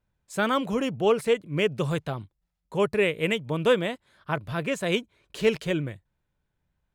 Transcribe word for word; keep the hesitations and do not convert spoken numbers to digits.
ᱥᱟᱱᱟᱢ ᱜᱷᱩᱲᱤ ᱵᱚᱞ ᱥᱮᱡ ᱢᱮᱫ ᱫᱚᱦᱚᱭ ᱛᱟᱢ ! ᱠᱳᱨᱴ ᱨᱮ ᱮᱱᱮᱡ ᱵᱚᱱᱫᱚᱭ ᱢᱮ ᱟᱨ ᱵᱷᱟᱜᱮ ᱥᱟᱹᱦᱤᱡ ᱠᱷᱮᱞ ᱠᱷᱮᱞ ᱢᱮ ᱾